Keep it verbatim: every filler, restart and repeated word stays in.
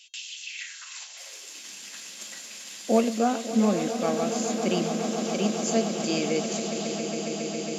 ольга новикова стрим тридцать девять